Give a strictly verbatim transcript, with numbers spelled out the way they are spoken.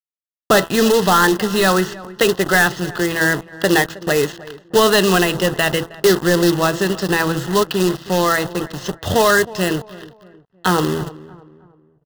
but you move on because you always think the grass is greener the next place. Well, then when I did that, it, it really wasn't, and I was looking for, I think, the support and um,